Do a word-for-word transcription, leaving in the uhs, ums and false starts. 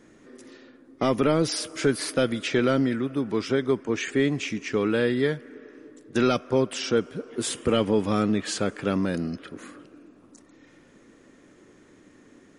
a wraz z przedstawicielami ludu Bożego poświęcić oleje dla potrzeb sprawowanych sakramentów.